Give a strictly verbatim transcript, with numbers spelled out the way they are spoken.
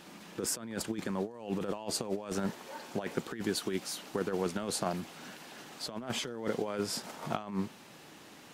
the sunniest week in the world, but it also wasn't like the previous weeks where there was no sun. So I'm not sure what it was. Um,